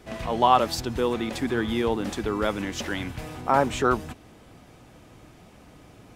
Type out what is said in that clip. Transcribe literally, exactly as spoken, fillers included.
a lot of stability to their yield and to their revenue stream. I'm sure